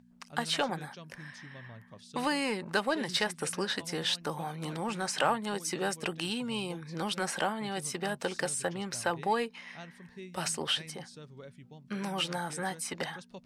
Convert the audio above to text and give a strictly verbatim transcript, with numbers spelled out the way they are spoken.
О чем она? Вы довольно часто слышите, что не нужно сравнивать себя с другими, нужно сравнивать себя только с самим собой. Послушайте, нужно знать себя.